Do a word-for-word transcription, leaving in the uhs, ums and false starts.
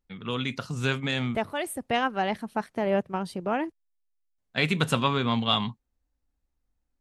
ולא להתאכזב מהם. אתה יכול לספר אבל איך הפכת להיות מר שיבולת? הייתי בצבא בממר"ם.